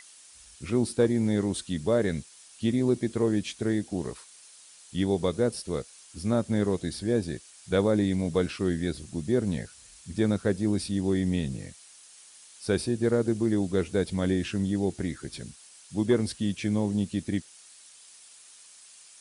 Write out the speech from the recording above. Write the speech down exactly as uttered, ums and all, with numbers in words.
жил старинный русский барин Кирилл Петрович Троекуров. Его богатство, знатный род и связи давали ему большой вес в губерниях, где находилось его имение. Соседи рады были угождать малейшим его прихотям. Губернские чиновники три